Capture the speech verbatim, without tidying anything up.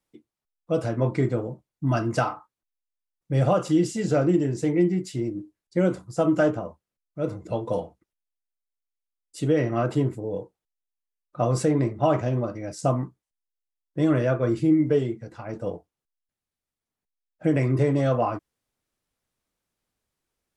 個題目叫做問責。未開始思想呢段聖經之前，請佢同心低頭，我一同禱告。賜俾我嘅天父，求聖靈開啟我哋嘅心，俾我哋有一個謙卑嘅態度，去聆聽你嘅話語。